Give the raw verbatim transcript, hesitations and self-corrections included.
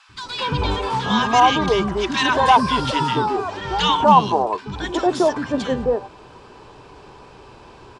Mavi renkli iki ferah bir kedi. Gumball. Bu da çok sıkıntı.